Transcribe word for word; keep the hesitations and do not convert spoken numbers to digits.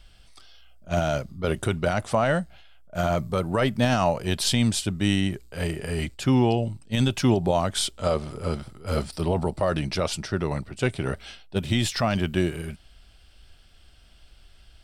uh, but it could backfire. Uh, but right now, it seems to be a, a tool in the toolbox of, of, of the Liberal Party, and Justin Trudeau in particular, that he's trying to do